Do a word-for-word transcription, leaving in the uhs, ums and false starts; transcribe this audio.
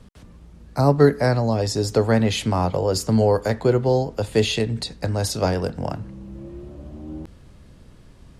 Albert analyzes the Rhenish model as the more equitable, efficient, and less violent one.